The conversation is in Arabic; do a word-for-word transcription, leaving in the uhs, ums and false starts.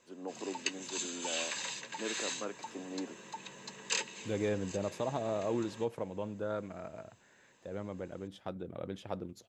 نخرج بننزل آه، نركب مركب في النيل. ده جامد. ده انا بصراحه اول اسبوع في رمضان ده ما تقريبا ما بنقابلش حد ما بقابلش حد من صحابي.